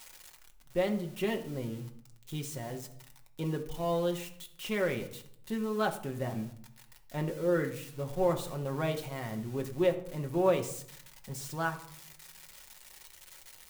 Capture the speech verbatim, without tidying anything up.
"Bend gently," he says, "in the polished chariot to the left of them, and urge the horse on the right hand with whip and voice, and slack